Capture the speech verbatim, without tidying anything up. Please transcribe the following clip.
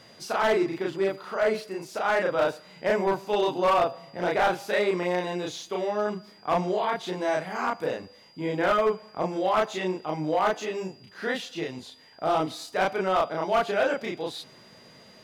Society, because we have Christ inside of us and we're full of love. And I got to say, man, in this storm, I'm watching that happen. You know, I'm watching, I'm watching Christians um, stepping up, and I'm watching other people